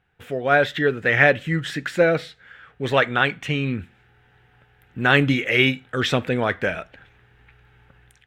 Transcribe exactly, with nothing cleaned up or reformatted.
for last year that they had huge success was like nineteen ninety-eight or something like that.